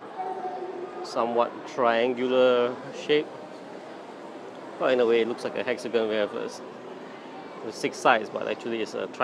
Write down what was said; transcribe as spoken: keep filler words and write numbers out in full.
somewhat triangular shape. Well, in a way, it looks like a hexagon. We have uh, six sides, but actually it's a triangle.